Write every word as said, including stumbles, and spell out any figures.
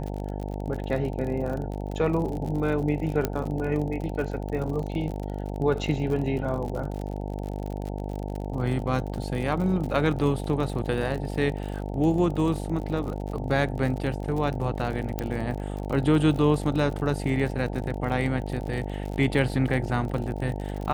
But क्या ही करें यार। चलो मैं उम्मीद ही करता मैं उम्मीद ही कर सकते हैं हम लोग कि वो अच्छी जीवन जी रहा होगा। वही बात तो सही है। अब मतलब अगर दोस्तों का सोचा जाए, जैसे वो वो दोस्त मतलब बैक बेंचर्स थे, वो आज बहुत आगे निकल गए हैं। और जो जो दोस्त मतलब थोड़ा सीरियस रहते थे, पढ़ाई में अच्छे थे, टीचर्स जिनका एग्जाम्पल देते,